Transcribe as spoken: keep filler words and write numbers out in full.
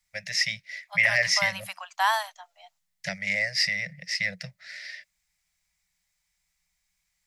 Realmente sí, miras Otro el tipo de cielo, dificultades también. también, sí, es cierto.